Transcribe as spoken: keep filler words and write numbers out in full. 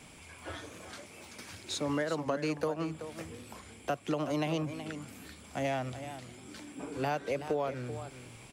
So meron pa ditong tatlong inahin. Ayan. Lahat F one.